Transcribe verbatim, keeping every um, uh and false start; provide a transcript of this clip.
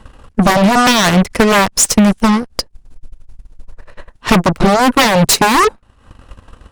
Then her mind collapsed in a thought. Had the polar grown too?